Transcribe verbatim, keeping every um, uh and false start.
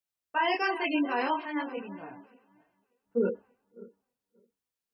빨간색인가요? 하얀색인가요? 그